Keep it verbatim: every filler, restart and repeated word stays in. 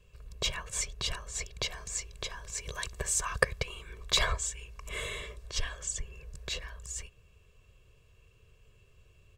Chelsea, Chelsea, Chelsea, Chelsea, like the soccer team. Chelsea, Chelsea, Chelsea.